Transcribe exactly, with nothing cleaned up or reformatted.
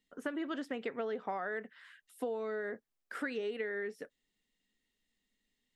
Some people just make it really hard for creators